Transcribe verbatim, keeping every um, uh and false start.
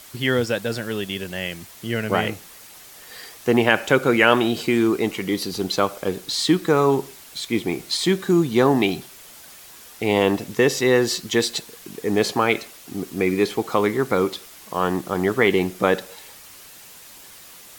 heroes that doesn't really need a name. You know what I right. mean? Then you have Tokoyami, who introduces himself as Suko, excuse me, Tsukuyomi. And this is just, and this might, maybe this will color your vote on, on your rating, but